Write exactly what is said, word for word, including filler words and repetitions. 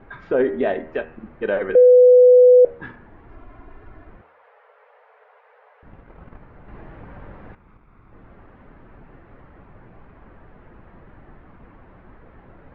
So yeah, just get over it.